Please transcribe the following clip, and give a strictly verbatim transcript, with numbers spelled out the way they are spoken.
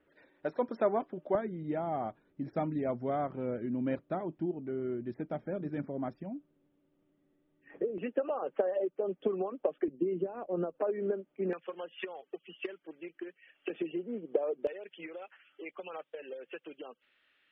Est-ce qu'on peut savoir pourquoi il y a, il semble y avoir une omerta autour de, de cette affaire, des informations? Justement, ça étonne tout le monde parce que déjà, on n'a pas eu même une information officielle pour dire que c'est ce jeudi, d'ailleurs, qu'il y aura, et comment on appelle, cette audience.